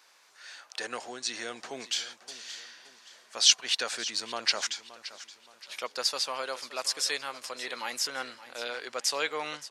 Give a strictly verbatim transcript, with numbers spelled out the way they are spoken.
Dennoch holen sie hier einen Punkt. Was spricht da für diese Mannschaft? Ich glaube, das, was wir heute auf dem Platz gesehen haben, von jedem Einzelnen, äh, Überzeugung,